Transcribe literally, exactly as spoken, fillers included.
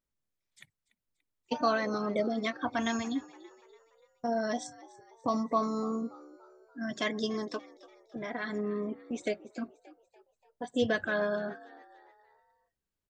Tapi kalau emang udah banyak apa namanya uh, pom-pom uh, charging untuk kendaraan listrik itu pasti bakal